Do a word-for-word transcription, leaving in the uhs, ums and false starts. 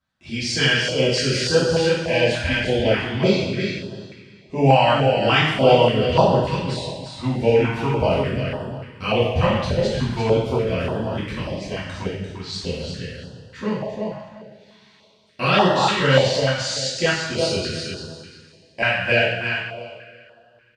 He says it's as simple as people like me, who are lifelong Republicans, who voted for Biden, out of protest, who voted for Biden because they couldn't withstand Trump. I express that skepticism at that